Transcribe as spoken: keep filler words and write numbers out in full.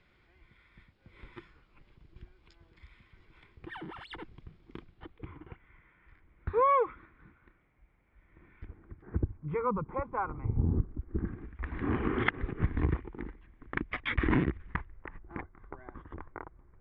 Whew! Jiggled the piss out of me.